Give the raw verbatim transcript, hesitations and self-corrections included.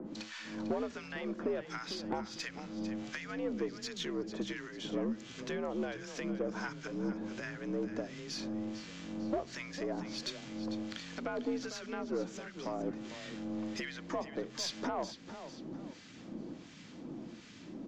One of them, named Cleopas, asked him, "Are you any visitor to Jerusalem? I do not know the things that have happened there in these days." "What things?" he asked. "About Jesus of Nazareth," they replied. "He was a prophet, powerful."